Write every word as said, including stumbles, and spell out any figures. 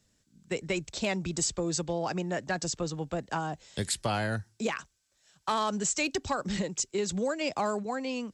they, they can be disposable. I mean, not, not disposable, but uh, expire. Yeah. Um, the State Department is warning are warning